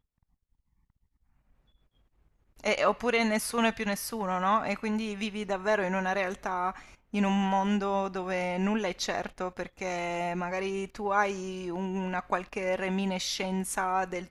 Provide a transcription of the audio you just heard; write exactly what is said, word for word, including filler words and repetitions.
E- oppure nessuno è più nessuno, no? E quindi vivi davvero in una realtà, in un mondo dove nulla è certo, perché magari tu hai una qualche reminiscenza del